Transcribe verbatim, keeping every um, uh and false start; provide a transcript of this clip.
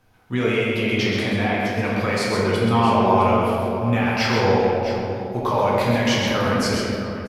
really engage and connect in a place where there's not a lot of natural, we'll call it connection currency.